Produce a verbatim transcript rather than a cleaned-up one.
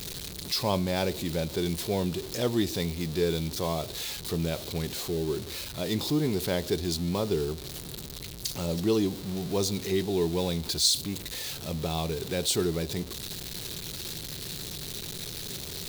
traumatic event that informed everything he did and thought from that point forward, uh, including the fact that his mother uh, really w- wasn't able or willing to speak about it. That sort of, I think,